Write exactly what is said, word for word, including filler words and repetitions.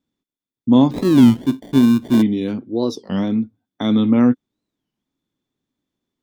Martin Luther King Junior was an an American.